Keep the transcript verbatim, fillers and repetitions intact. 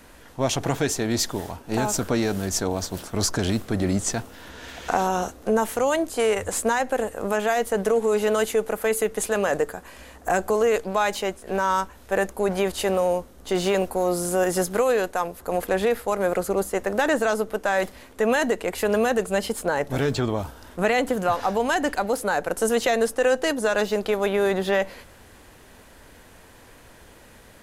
Ваша професія військова. Так. Як це поєднується у вас? От розкажіть, поділіться. На фронті снайпер вважається другою жіночою професією після медика. Коли бачать на передку дівчину чи жінку з, зі зброєю, там в камуфляжі, в формі, в розгрузці і так далі, зразу питають, ти медик? Якщо не медик, значить снайпер. Варіантів два. Варіантів два. Або медик, або снайпер. Це, звичайно, стереотип. Зараз жінки воюють вже